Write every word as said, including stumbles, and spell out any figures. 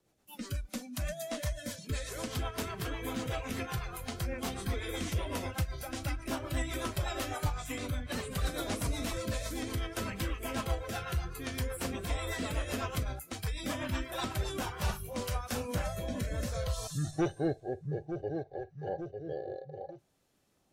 Ha ha ha ha ha ha ha ha.